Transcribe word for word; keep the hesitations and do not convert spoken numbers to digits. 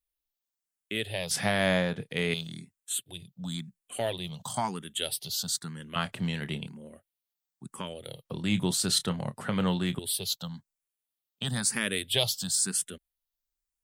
it has had a, we, we hardly even call it a justice system in my community anymore. We call it a, a legal system or a criminal legal system. It has had a justice system